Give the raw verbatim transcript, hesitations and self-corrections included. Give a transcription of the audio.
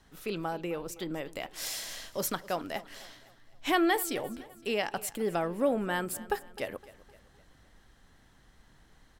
filma det och streama ut det och snacka om det. Hennes jobb är att skriva romance-böcker.